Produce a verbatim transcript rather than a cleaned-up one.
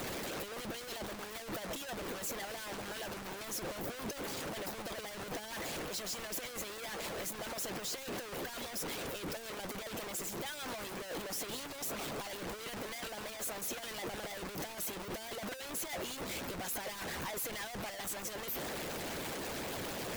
que viene poniendo la comunidad educativa, porque recién hablábamos, ¿no? La comunidad en su conjunto. Bueno, junto con la diputada Georgina Ocel, enseguida presentamos el proyecto, buscamos eh, todo el material que necesitábamos y lo, lo seguimos para que pudiera tener la media sanción en la Cámara de Diputadas y Diputadas de la provincia y que pasara al Senado para la sanción definitiva.